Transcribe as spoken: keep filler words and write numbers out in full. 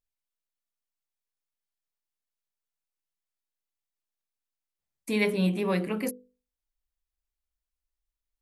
Sí, definitivo. Y creo que